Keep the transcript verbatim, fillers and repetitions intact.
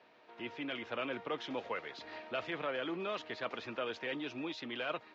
y finalizarán el próximo jueves. La cifra de alumnos que se ha presentado este año es muy similar